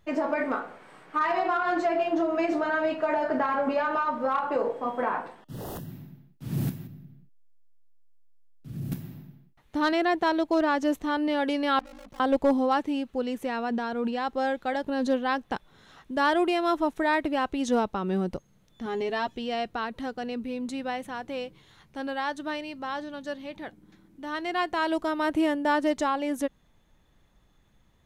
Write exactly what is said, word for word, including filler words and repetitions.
ઝપટમાં highway વાહન checking ઝુંબેશ બનાવી કડક, દારૂડિયામાં વ્યાપ્યો ફફડાટ. ધાનેરા તાલુકો રાજસ્થાનને અડીને આવેલો તાલુકો હોવાથી પોલીસે આવા દારૂડિયા પર કડક નજર રાખતા દારૂડિયામાં ફફડાટ વ્યાપી જવા પામ્યો હતો. ધાનેરા પીઆઈ પાઠક અને ભીમજીભાઈ સાથે ધનરાજભાઈની બાજ નજર હેઠળ ધાનેરા તાલુકામાંથી અંદાજે ચાલીસ